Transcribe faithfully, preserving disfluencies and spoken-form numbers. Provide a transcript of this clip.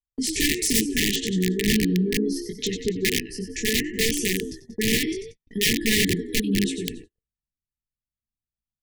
This track so crashed on the running enormous ejected rocks of track basalt, granite, and all kinds of unusual